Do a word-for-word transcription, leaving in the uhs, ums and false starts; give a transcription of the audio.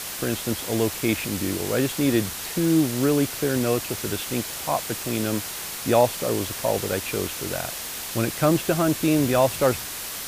For instance, a location bugle. I just needed two really clear notes with a distinct pop between them. The All-Star was the call that I chose for that. When it comes to hunting, the All-Star's